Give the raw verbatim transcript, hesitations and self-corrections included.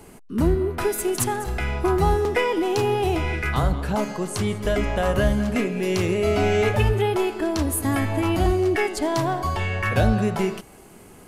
मन खुसीचा उमंगले, आँखाको शीतल तरंगले, इन्द्रनीको सातै रंग छ, रंग देखि